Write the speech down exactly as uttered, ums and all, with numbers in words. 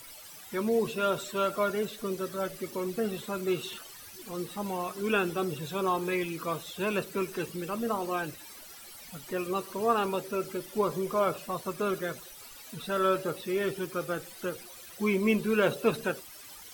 Ja muuseas kaheteistkümnenda peatüki kolmeteises salmis on sama ülendamise sõna meil kas selles tõlkes, mida mina loen, kel natuke vanemad tõlked, kuuekümne kaheksa aasta tõlge, seal öeldakse, Jeesus ütleb, et kui mind üles tõstet,